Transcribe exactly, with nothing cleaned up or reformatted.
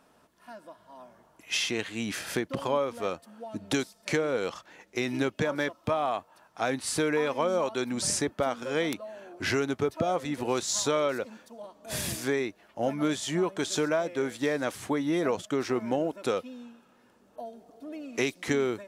Chérif, fais preuve de cœur et ne permets pas à une seule erreur de nous séparer. Je ne peux pas vivre seul. Fais en mesure que cela devienne un foyer lorsque je monte et que